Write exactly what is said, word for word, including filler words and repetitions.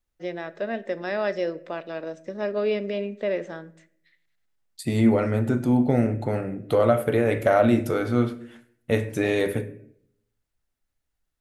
Vallenato en el tema de Valledupar, la verdad es que es algo bien, bien interesante. Sí, igualmente tú con, con toda la feria de Cali y todos esos este,